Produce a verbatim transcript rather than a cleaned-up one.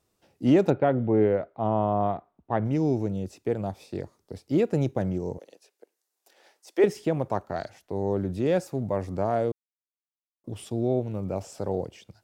И это как бы а, помилование теперь на всех. То есть, и это не помилование теперь. Теперь схема такая, что людей освобождают условно-досрочно.